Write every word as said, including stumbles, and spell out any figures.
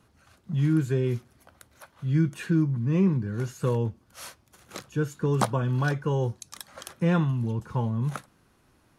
use a YouTube name there, so just goes by Michael M, we'll call him.